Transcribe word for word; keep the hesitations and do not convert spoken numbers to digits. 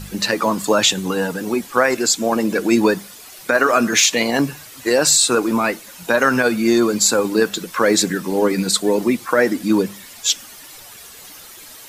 and take on flesh and live. And we pray this morning that we would better understand this so that we might better know you and so live to the praise of your glory in this world. We pray that you would